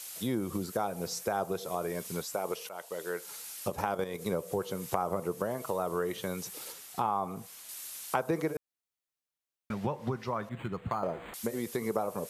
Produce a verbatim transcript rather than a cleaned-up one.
you, who's got an established audience, an established track record of having, you know, Fortune five hundred brand collaborations, um, I think it is. And what would draw you to the product? Maybe thinking about it from a